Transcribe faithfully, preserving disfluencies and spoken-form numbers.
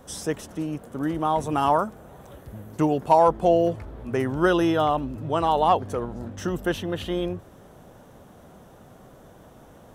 sixty-three miles an hour, dual power pole. They really um, went all out. It's a true fishing machine.